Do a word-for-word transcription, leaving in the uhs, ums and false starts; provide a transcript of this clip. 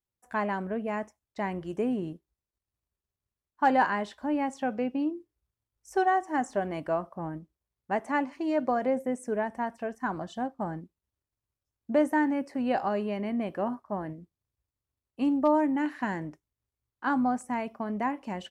قلمرویت جنگیده ای؟ حالا اشکهایت را ببین. صورتت را نگاه کن و تلخی بارز صورتت را تماشا کن. بزن توی آینه نگاه کن. این بار نخند، اما سعی کن درکش